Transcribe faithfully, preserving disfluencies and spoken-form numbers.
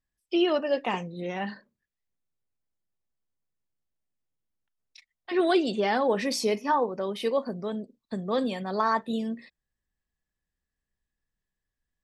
feel 那个感觉。但是我以前我是学跳舞的，我学过很多很多年的拉丁，